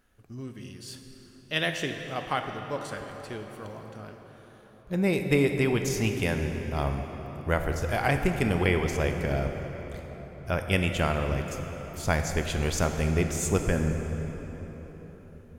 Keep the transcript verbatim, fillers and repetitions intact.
movies, and actually uh, popular books, I think, too, for a long time. And they, they, they would sneak in um, reference. I think in a way it was like uh, uh, any genre, like science fiction or something. They'd slip in